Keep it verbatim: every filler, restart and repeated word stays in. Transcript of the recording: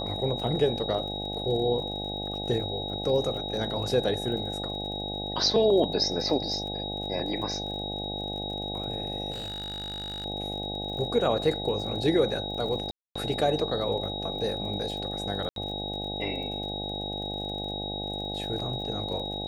この単元とかこうっていう方がどうとかってなんか教えたりするんですか？あ、そうですね、そうですね。やりますね。えー、僕らは結構その授業でやったこと振り返りとかが多かったんで、問題集とかしながら。えー、集団ってなんか